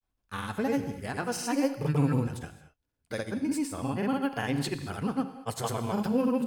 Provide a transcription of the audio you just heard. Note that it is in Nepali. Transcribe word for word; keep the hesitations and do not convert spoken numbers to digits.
आफूलाई व्यावसायिक बनाउनुहुन्छ, तैपनि समयमा टाइम सिट गर्न असमर्थ हुनुहुन्छ।